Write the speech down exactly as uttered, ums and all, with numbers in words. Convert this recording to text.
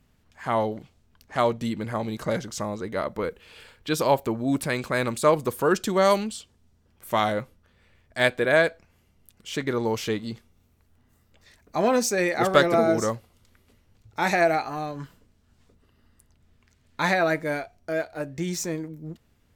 how how deep and how many classic songs they got. But just off the Wu-Tang Clan themselves, the first two albums, fire. After that, shit get a little shaky. I want to say Respect I realized to the Wu, though. I had a um, I had like a, a, a decent